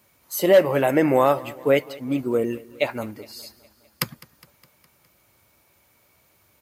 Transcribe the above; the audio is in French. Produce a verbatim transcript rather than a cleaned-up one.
Célèbre la mémoire du poète Miguel Hernández.